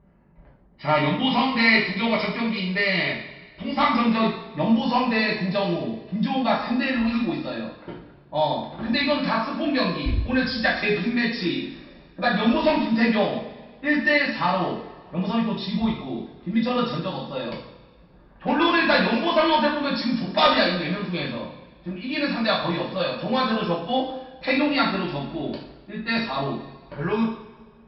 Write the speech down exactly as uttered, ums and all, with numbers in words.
자, 연보성 대 김정우가 첫 경기인데 통상 성적 연보성 대 김정우, 김정우가 삼 대 일로 이기고 있어요. 어, 근데 이건 다 스폰 경기. 오늘 진짜 개빅 매치. 그 다음 연보성 김태경 일 대 사로 연보성이 또 지고 있고 김민철은 전적 없어요. 결론은 일단 연보성한테 보면 지금 족밥이야. 이 네 명 중에서 지금 이기는 상대가 거의 없어요. 정우한테도 졌고 태경이한테도 졌고 일 대 사로 결론은